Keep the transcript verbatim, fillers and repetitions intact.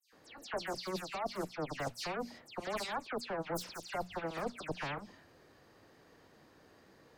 Some of these is obviously the best choice. The morning after pill works successfully most of the time.